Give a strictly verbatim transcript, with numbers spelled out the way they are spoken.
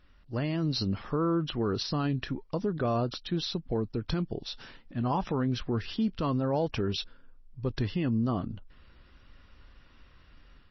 Lands and herds were assigned to other gods to support their temples, and offerings were heaped on their altars, but to him none.